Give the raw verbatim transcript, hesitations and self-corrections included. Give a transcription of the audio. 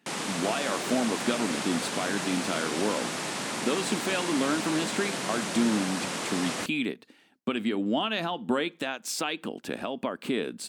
Why our form of government inspired the entire world. Those who fail to learn from history are doomed to repeat it. But if you want to help break that cycle to help our kids,